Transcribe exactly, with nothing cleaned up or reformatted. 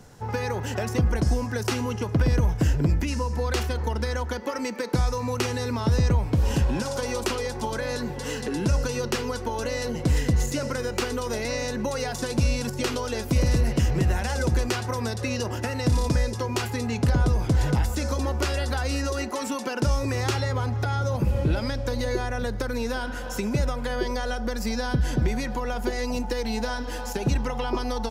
Pero Él siempre cumple sin mucho pero. Vivo por ese cordero que por mi pecado murió en el madero. Lo que yo soy es por Él, lo que yo tengo es por Él. Siempre dependo de Él, voy a seguir siéndole fiel. Me dará lo que me ha prometido en el momento más indicado. Así como Pedro he caído y con su perdón me ha levantado. La meta es llegar a la eternidad, sin miedo aunque venga la adversidad. Vivir por la fe en integridad, seguir proclamando